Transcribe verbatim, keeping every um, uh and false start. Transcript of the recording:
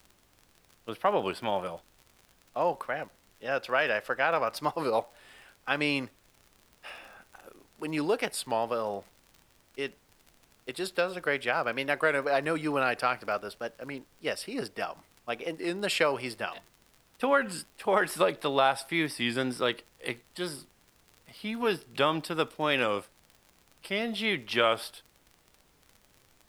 It was probably Smallville. Oh, crap. Yeah, that's right. I forgot about Smallville. I mean, when you look at Smallville, it it just does a great job. I mean, now granted, I know you and I talked about this, but I mean, yes, he is dumb. Like in, in the show, he's dumb. Towards towards like the last few seasons, like it just he was dumb to the point of, can't you just